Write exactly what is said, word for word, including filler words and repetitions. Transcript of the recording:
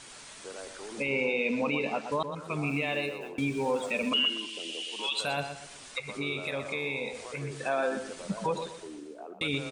eh, morir a todos mis familiares, amigos, hermanos, cosas, y creo que eh, cosas, sí,